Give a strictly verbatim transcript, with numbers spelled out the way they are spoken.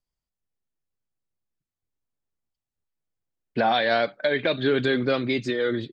Klar, ja. Äh, Ich glaube, so- darum geht es ja irgendwie